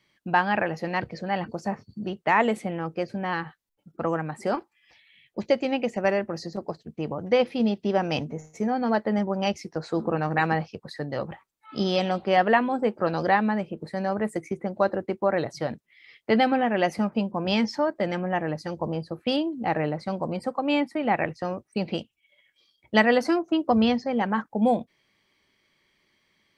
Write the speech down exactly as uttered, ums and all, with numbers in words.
van a relacionar, que es una de las cosas vitales en lo que es una programación, usted tiene que saber el proceso constructivo, definitivamente. Si no, no va a tener buen éxito su cronograma de ejecución de obra. Y en lo que hablamos de cronograma de ejecución de obras, existen cuatro tipos de relación. Tenemos la relación fin-comienzo, tenemos la relación comienzo-fin, la relación comienzo-comienzo y la relación fin-fin. La relación fin-comienzo es la más común.